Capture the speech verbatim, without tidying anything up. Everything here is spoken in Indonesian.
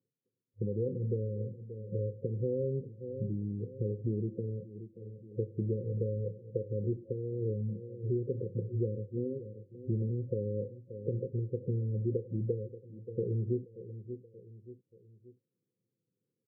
Kemudian ada uh, Tom Hanks di Salisbury, terus juga ada Fernandista yang dia tempat bersejarahnya di mana saya tempat mencetaknya budak-budak ke Inggris.